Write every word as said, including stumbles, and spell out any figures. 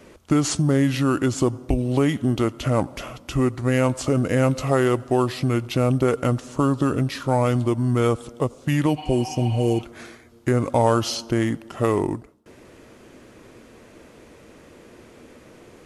This measure is a blatant attempt to advance an anti-abortion agenda and further enshrine the myth of fetal personhood in our state code.